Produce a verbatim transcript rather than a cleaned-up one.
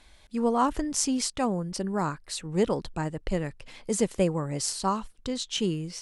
You will often see stones and rocks riddled by the Piddock as if they were as soft as cheese.